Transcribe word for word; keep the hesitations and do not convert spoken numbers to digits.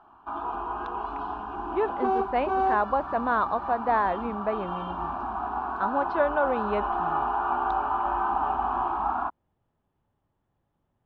Wim nsesɛe nkaabɔsɛm a ɔfa da a wim bɛyɛ nwini bi. Ahokyere no renyɛ pii.